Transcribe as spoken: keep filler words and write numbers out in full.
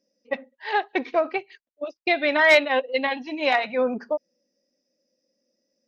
क्योंकि उसके बिना एनर्जी नहीं आएगी उनको।